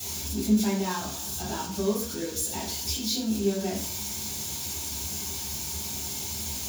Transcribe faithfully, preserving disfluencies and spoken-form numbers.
You can find out about both groups at teaching yoga